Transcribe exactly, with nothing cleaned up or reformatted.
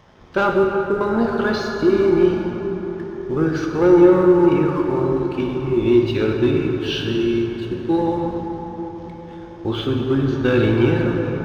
Табун полных растений, в их склоненные холки ветер дышит тепло. У судьбы сдали нервы